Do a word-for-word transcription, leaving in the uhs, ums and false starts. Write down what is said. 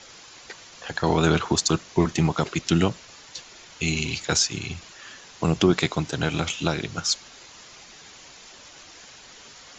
Acabo de ver justo el último capítulo y casi, bueno, tuve que contener las lágrimas.